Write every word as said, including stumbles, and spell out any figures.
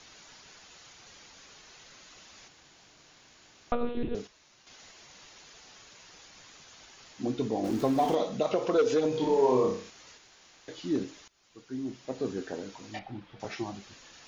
Muito bom. Então dá pra, dá pra, por exemplo... Aqui, eu tenho... Pra tu ver, cara, como eu tô apaixonado aqui.